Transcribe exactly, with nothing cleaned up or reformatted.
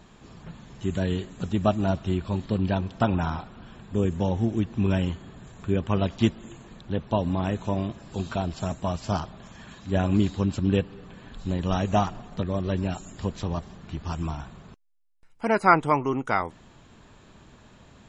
ที่ได้ปฏิบัติหน้าที่ของตนอย่างตั้งหน้าโดยบ่ฮู้อึดเมื่อยเพื่อภารกิจและเป้าหมายขององค์การสหประชาชาติอย่างมีผลสำเร็จในหลายด้านตลอดระยะทศวรรษที่ผ่านมาพระราชทานทองลุ้นกล่าว